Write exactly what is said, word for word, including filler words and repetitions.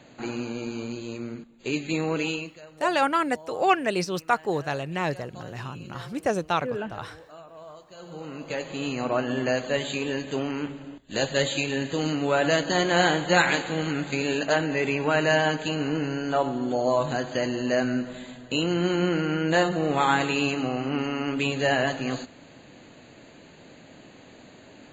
Tälle on annettu onnellisuustakuu tälle näytelmälle, Hanna. Mitä se tarkoittaa? لفشلتم ولتنازعتم في الأمر ولكن الله سلم إنه عليم بذات